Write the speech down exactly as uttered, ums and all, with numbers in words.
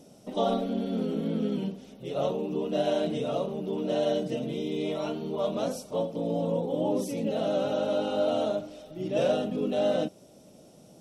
لأرضنا لأرضنا جميعا ومسقط رؤوسنا بلادنا